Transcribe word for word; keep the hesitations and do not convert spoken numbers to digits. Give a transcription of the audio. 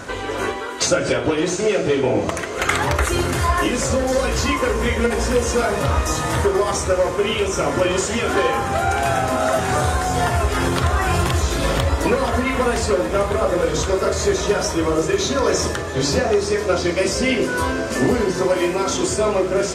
Кстати, аплодисменты ему. И снова тигр превратился в классного принца. Аплодисменты. Ну а три поросенка обрадовались, что так все счастливо разрешилось. Взяли всех наших гостей, вызвали нашу самую красивую